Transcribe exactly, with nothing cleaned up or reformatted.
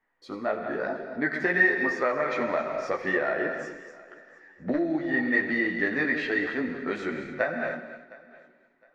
Şunlar diye. Nükteli mısralar şunlar. Safiye'ye ait. Bu yeni nebi gelir şeyhin özünden,